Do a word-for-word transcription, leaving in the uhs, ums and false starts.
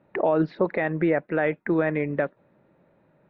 also can be applied to an induct.